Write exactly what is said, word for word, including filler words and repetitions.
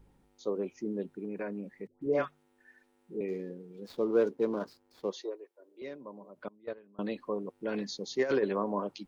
sobre el fin del primer año de gestión, eh, resolver temas sociales también. Vamos a cambiar el manejo de los planes sociales, le vamos a quitar